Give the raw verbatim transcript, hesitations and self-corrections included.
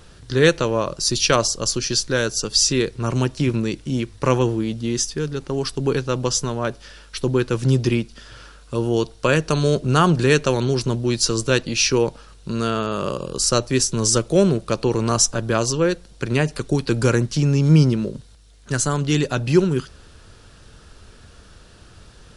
Для этого сейчас осуществляются все нормативные и правовые действия для того, чтобы это обосновать, чтобы это внедрить. Вот. Поэтому нам для этого нужно будет создать еще, соответственно, закону, который нас обязывает принять какой-то гарантийный минимум. На самом деле объем их